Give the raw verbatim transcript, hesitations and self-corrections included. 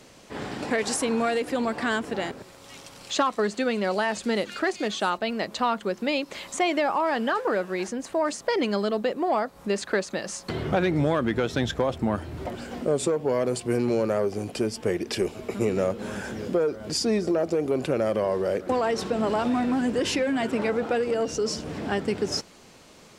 Purchasing more, they feel more confident. Shoppers doing their last-minute Christmas shopping that talked with me say there are a number of reasons for spending a little bit more this Christmas. I think more because things cost more. Uh, so far, I spend more than I was anticipated to, you know. But the season, I think, going to turn out all right. Well, I spent a lot more money this year, and I think everybody else is. I think it's